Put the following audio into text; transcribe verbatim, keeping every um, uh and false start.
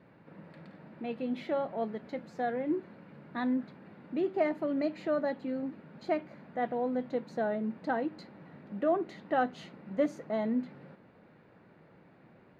making sure all the tips are in. And be careful, make sure that you check that all the tips are in tight. Don't touch this end